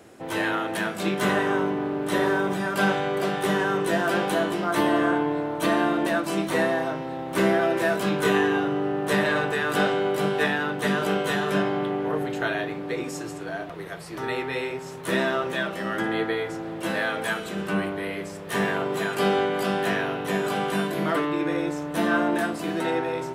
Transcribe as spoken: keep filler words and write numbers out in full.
Down, down, see down, down, down, up, down, down, up, down, come on down, down, down, see down, down, down, see down, down, down, up, down, down, up, down, up. Or if we tried adding basses to that, we'd have Susan A bass, down, down, B minor A bass, down, down, two, three bass, down, down, down, down, down, B minor D bass, down, down, Susan A bass,